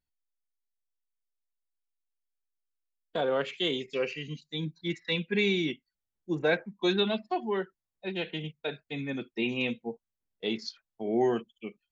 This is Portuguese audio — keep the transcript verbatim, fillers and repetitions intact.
Cara, eu acho que é isso. Eu acho que a gente tem que sempre usar essas coisas a nosso favor. Né? Já que a gente está despendendo tempo, é esforço.